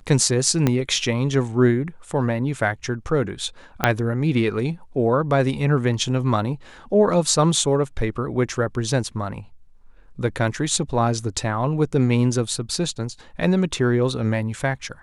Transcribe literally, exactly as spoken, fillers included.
consists in the exchange of rude for manufactured produce, either immediately or by the intervention of money or of some sort of paper which represents money. The country supplies the town with the means of subsistence and the materials of manufacture.